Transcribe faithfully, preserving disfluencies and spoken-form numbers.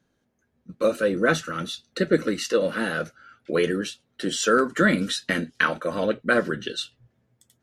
Buffet restaurants typically still have waiters to serve drinks and alcoholic beverages.